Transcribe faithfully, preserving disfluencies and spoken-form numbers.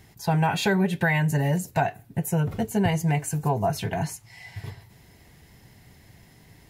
So I'm not sure which brands it is, but it's a, it's a nice mix of gold luster dust.